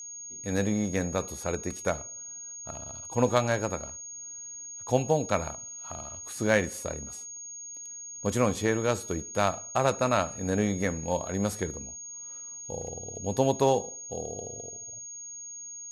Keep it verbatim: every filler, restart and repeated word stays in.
エネルギー源だとされてきたこの考え方が根本から覆りつつあります。もちろんシェールガスといった新たなエネルギー源もありますけれども、もともと